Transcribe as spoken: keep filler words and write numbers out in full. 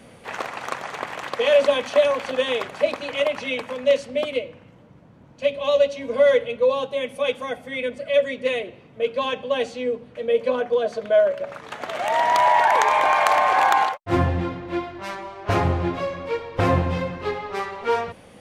That is our challenge today. Take the energy from this meeting. Take all that you've heard and go out there and fight for our freedoms every day. May God bless you, and may God bless America.